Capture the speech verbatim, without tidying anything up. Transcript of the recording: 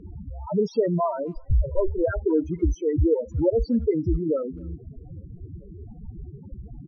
I'm going to share mine, and hopefully afterwards you can share yours. What are some things that you learned